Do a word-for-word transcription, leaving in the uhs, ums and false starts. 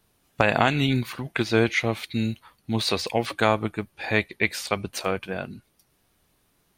Bei einigen Fluggesellschaften muss das Aufgabegepäck extra bezahlt werden.